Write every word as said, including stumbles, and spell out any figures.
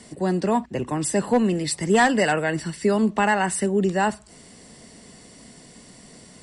encuentro del Consejo Ministerial de la Organización para la Seguridad